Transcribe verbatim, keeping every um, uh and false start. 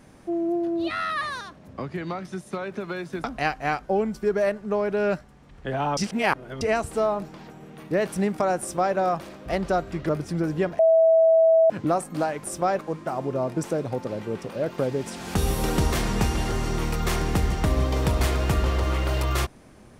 Ja! Okay, Max ist Zweiter, wer ist jetzt? R R. Und wir beenden, Leute. Ja. Ja. Erster. Jetzt in dem Fall als Zweiter. Entert gegönnt, beziehungsweise wir haben. Lasst ein Like, Zweit und ein Abo da. Bis dahin, haut rein, Leute. Euer Credits.